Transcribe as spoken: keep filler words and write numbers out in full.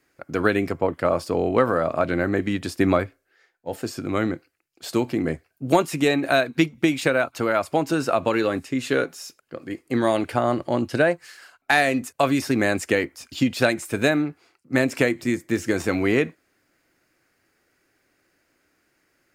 the Red Inca podcast or wherever else. I don't know. Maybe you're just in my office at the moment, stalking me. Once again, uh, big, big shout out to our sponsors, our Bodyline t-shirts. Got the Imran Khan on today. And obviously Manscaped. Huge thanks to them. Manscaped is, this is going to sound weird.